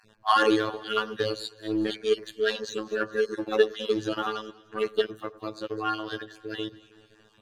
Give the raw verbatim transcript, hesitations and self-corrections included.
audio on this and maybe explain some verbiage and what it means, and I'll break them for once in a while and explain